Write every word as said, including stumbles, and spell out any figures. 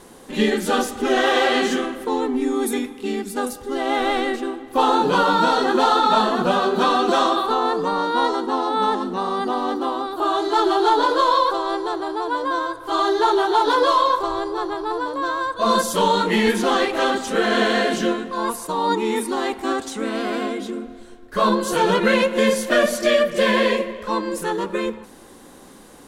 Gives us pleasure, for music gives us pleasure. Fa la la la la la la la, fa la la la la la la, fa la la la la la, fa la la la la la, fa la la la la la. A song is like a treasure, a song is like a treasure. Come celebrate this festive day, come celebrate.